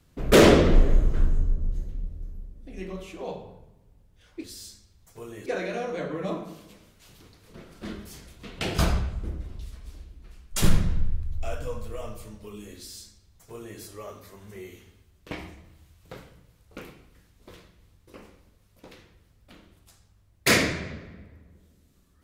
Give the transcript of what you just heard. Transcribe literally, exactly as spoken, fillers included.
I think they got shot. We bullies. Gotta get out of there, Bruno. I don't run from bullies. Bullies run from me.